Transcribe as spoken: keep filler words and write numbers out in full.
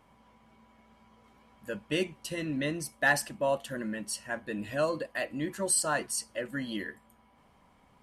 The Big Ten men's basketball tournaments have been held at neutral sites every year.